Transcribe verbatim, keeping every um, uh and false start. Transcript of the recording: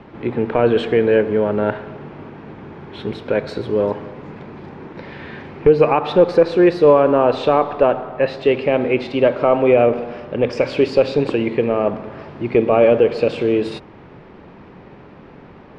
You can pause your screen there if you want uh, some specs as well. Here's the optional accessory. So on uh, shop dot s j cam h d dot com we have an accessory section, so you can uh, you can buy other accessories.